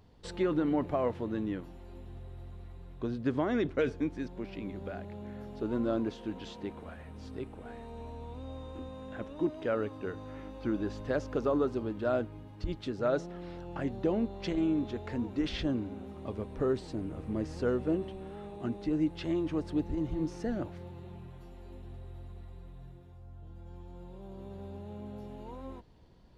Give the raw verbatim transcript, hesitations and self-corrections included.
skilled and more powerful than you, because the Divinely Presence is pushing you back. So then they understood, just stay quiet, stay quiet, have good character through this test, because Allah teaches us, I don't change a condition of a person, of my servant, until he change what's within himself.